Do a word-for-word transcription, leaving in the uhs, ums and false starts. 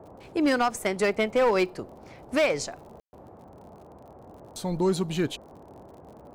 e mil novecentos e oitenta e oito. Veja. São dois objetivos.